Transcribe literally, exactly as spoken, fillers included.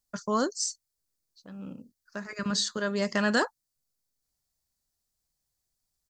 فولز، عشان أكتر حاجة مشهورة بيها كندا.